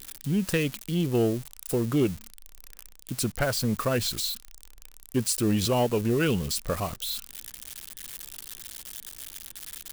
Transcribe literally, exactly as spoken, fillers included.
You take evil for good. It's a passing crisis. It's the result of your illness, perhaps.